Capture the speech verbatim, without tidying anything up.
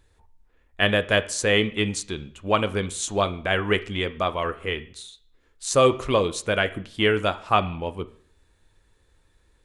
And at that same instant, one of them swung directly above our heads, so close that I could hear the hum of a